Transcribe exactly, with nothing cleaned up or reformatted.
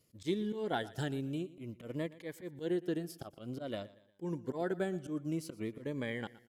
जिल्लो राजधानींनी internet cafe बरे तरेन स्थापन जाल्यात, पूण ब्रॉडबँड जोडणी सगळेकडेन मेळना.